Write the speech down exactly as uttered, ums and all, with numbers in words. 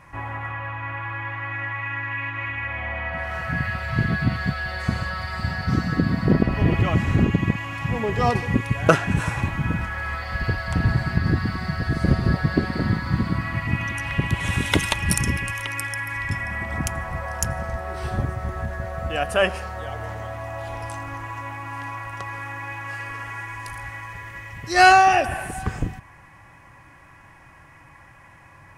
Oh my god. Yeah, take. Yes!